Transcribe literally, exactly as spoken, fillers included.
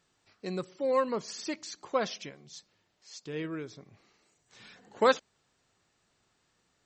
in the form of six questions. Stay risen. Question